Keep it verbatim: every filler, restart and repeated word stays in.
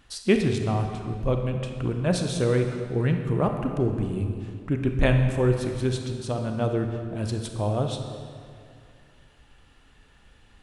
It is not repugnant to a necessary or incorruptible being to depend for its existence on another as its cause.